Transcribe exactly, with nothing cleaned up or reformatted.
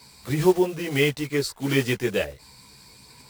গৃহবন্দী মেয়েটিকে স্কুলে যেতে দেয়।